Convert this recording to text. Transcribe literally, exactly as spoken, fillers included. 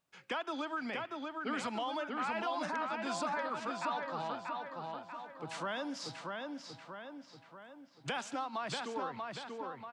God delivered me. God delivered there was me. a moment, there was a I moment don't have a desire for alcohol. alcohol. But friends, but friends, but friends, but friends, that's not my that's story. Not my story.